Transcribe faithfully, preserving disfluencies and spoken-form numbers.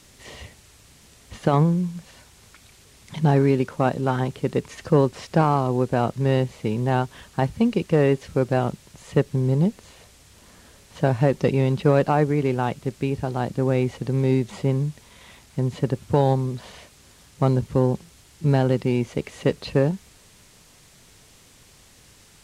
songs, and I really quite like it. It's called Star Without Mercy. Now, I think it goes for about seven minutes, so I hope that you enjoy it. I really like the beat. I like the way it sort of moves in and sort of forms wonderful melodies, et cetera.